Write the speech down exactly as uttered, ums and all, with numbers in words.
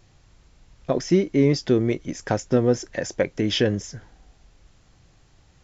Oxy aims to meet its customers' expectations